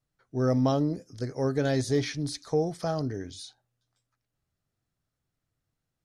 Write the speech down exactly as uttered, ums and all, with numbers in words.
were among the organization's co-founders.